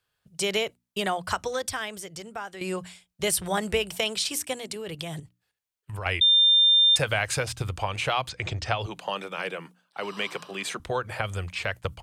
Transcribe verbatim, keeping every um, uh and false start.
did it, you know, a couple of times. It didn't bother you. This one big thing, she's going to do it again. Right. To have access to the pawn shops and can tell who pawned an item, I would make a police report and have them check the